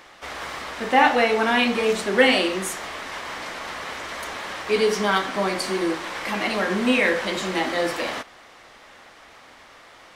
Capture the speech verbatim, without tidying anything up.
But that way, when I engage the reins, it is not going to come anywhere near pinching that noseband.